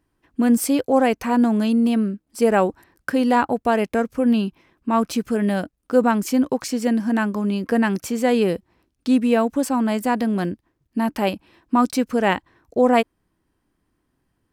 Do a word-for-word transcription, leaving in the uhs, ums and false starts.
मोनसे अरायथा नङै नेम जेराव खैला अपारेटरफोरनि मावथिफोरनो गोबांसिन अक्सिजेन होनांगौनि गोनांथि जायो, गिबियाव फोसावनाय जादोंमोन, नाथाय मावथिफोरा अराय